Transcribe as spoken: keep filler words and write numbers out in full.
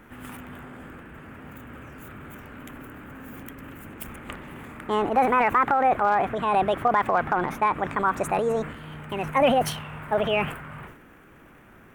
And it doesn't matter if I pulled it or if we had a big four by four pulling us. That would come off just that easy. And this other hitch over here